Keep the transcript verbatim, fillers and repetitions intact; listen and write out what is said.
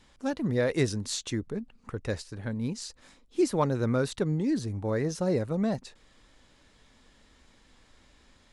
"Vladimir isn't stupid," protested her niece. "He's one of the most amusing boys I ever met."